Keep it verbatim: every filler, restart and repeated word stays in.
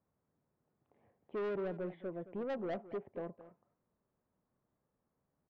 Теория большого пива, главпивторг.